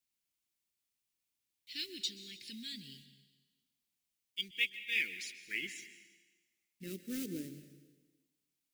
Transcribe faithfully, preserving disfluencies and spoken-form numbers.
How would you like the money? In big bills, please. No problem.